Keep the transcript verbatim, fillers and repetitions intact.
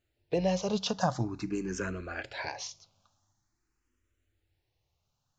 به نظر چه تفاوتی بین زن و مرد هست؟